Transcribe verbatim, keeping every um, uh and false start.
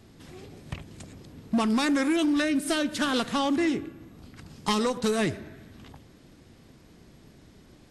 มันไม่ในเรื่องเล่นเซอร์ชาละครดิเอาลูกเธอไอ้